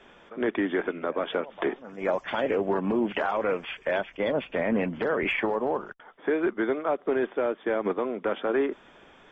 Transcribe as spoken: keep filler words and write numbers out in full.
netiijahana başarttı. Al-Qaeda were moved out of Afghanistan in very short order. Siz bizim administrasiyamızın daşarı